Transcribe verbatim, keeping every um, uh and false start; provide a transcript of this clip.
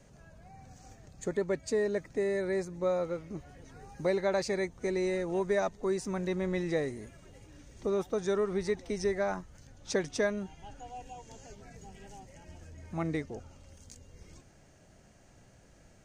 छोटे बच्चे लगते रेस बैलगाड़ा शर्यत के लिए, वो भी आपको इस मंडी में मिल जाएगी। तो दोस्तों ज़रूर विजिट कीजिएगा चड़चन मंडी को।